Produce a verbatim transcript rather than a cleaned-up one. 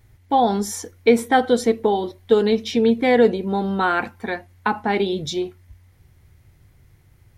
Pons è stato sepolto nel cimitero di Montmartre, a Parigi.